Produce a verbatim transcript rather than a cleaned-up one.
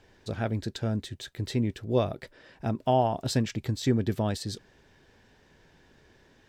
are having to turn to to continue to work um, are essentially consumer devices.